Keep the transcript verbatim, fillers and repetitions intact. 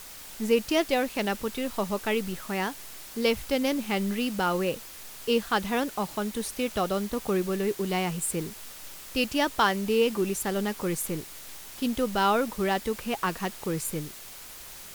যেতিয়া তেওঁৰ সেনাপতিৰ সহকাৰী বিষয়া লেফটেনেণ্ট হেনৰী বাউৱে এই সাধাৰণ অসন্তুষ্টিৰ তদন্ত কৰিবলৈ ওলাই আহিছিল, তেতিয়া পাণ্ডেয়ে গুলীচালনা কৰিছিল কিন্তু বাউৰ ঘোঁৰাটোকহে আঘাত কৰিছিল।